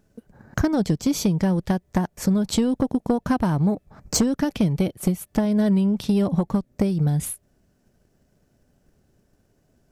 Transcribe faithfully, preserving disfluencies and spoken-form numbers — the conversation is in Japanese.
彼女自身が歌ったその中国語カバーも中華圏で絶大な人気を誇っています。